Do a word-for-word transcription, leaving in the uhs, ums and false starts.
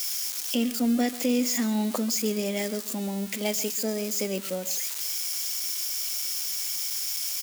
El combate es aún considerado como un clásico de este deporte.